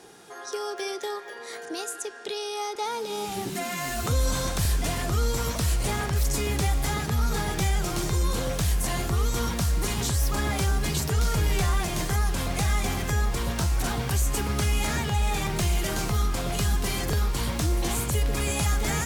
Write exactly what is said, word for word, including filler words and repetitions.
Всю беду вместе преодолеем.